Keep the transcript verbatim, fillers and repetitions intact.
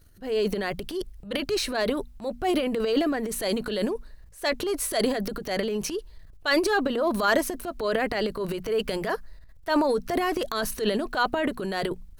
ముప్పై ఐదు నాటికి బ్రిటిష్ వారు ముప్పై రెండు వేల మంది సైనికులను సట్లెజ్ సరిహద్దుకు తరలించి, పంజాబులో వారసత్వ పోరాటాలకు వ్యతిరేకంగా తమ ఉత్తరాది ఆస్తులను కాపాడుకున్నారు.